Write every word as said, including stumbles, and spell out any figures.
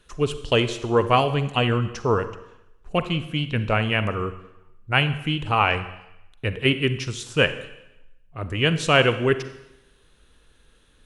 was placed a revolving iron turret, twenty feet in diameter, nine feet high, and eight inches thick, on the inside of which